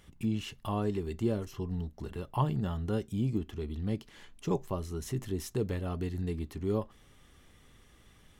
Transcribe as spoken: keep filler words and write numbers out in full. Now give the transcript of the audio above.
İş, aile ve diğer sorumlulukları aynı anda iyi götürebilmek çok fazla stresi de beraberinde getiriyor.